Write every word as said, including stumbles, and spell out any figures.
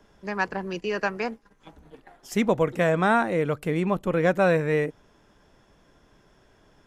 me ha transmitido también. Sí, pues porque además eh, los que vimos tu regata desde